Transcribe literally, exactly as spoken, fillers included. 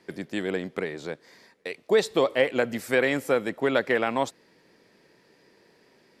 competitive le imprese. E questa è la differenza di quella che è la nostra